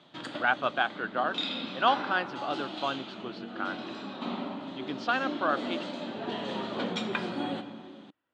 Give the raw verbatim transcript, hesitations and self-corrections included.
Wrap Up After Dark, and all kinds of other fun exclusive content. You can sign up for our Patreon.